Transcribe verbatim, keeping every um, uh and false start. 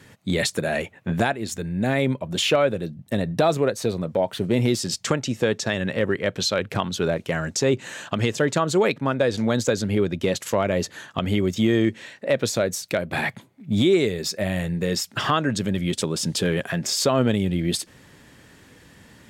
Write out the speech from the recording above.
yesterday. That is the name of the show, that is, and it does what it says on the box. We've been here since twenty thirteen, and every episode comes with that guarantee. I'm here three times a week. Mondays and Wednesdays I'm here with a guest. Fridays I'm here with you. Episodes go back years, and there's hundreds of interviews to listen to, and so many interviews